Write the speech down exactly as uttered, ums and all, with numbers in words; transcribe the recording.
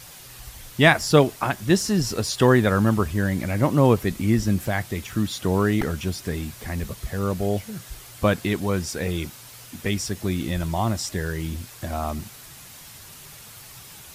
Yeah, so uh, this is a story that I remember hearing, and I don't know if it is in fact a true story or just a kind of a parable, sure. but it was a basically in a monastery. Um,